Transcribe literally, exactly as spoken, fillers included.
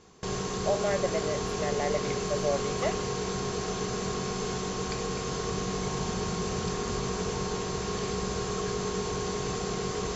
Onlar da beni finallerle birlikte zorlayacak.